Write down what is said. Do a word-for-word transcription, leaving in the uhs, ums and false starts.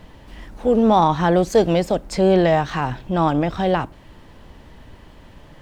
คุณหมอคะรู้สึกไม่สดชื่นเลยอะค่ะนอนไม่ค่อยหลับ